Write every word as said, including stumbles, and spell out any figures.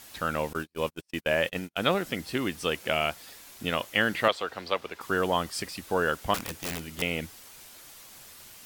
turnovers. You love to see that. And another thing too is like, uh, you know, Aaron Tressler comes up with a career-long sixty-four yard punt at the end of the game.